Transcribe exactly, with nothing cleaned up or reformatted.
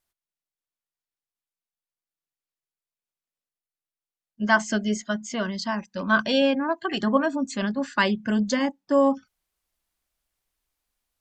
Dà soddisfazione, certo, ma eh, non ho capito come funziona. Tu fai il progetto.